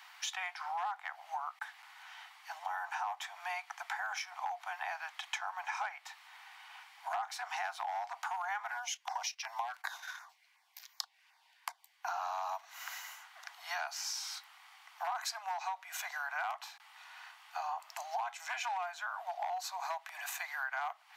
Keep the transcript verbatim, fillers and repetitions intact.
stage rocket work and learn how to make the parachute open at a determined height. Roxim has all the parameters, question mark. Um, yes, Roxim will help you figure it out. Um, the launch visualizer will also help you to figure it out.